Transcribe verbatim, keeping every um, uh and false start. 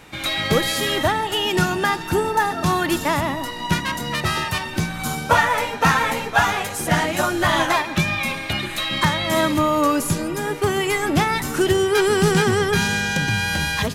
お芝居の幕は降りた。バイバイバイさよなら。ああもうすぐ冬が来る。